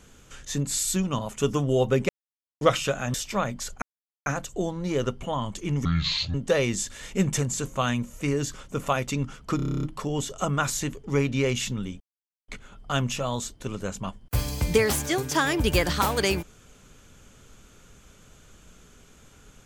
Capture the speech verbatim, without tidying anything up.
since soon after the war began, Russia and strikes at or near the plant in recent days, intensifying fears the fighting could cause a massive radiation leak. I'm Charles de Ledesma. There's still time to get holiday